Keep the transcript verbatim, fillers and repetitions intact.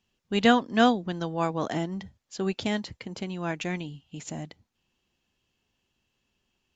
"We don't know when the war will end, so we can't continue our journey," he said.